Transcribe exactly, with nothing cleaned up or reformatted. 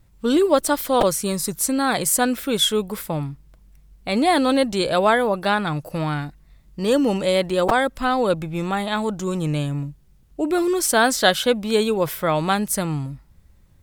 Blue Waterfalls yɛ nsutene a esiane firi soro gu fam. Ɛnyɛ ɛno ne deɛ ɛware wɔ Ghana nko a, na mmom ɛyɛ deɛ ɛware paa wɔ abibiman ahodoɔ nyinaa mu. Wobɛhunu saa nsrahwɛbea yi wɔ Frau mantam mu.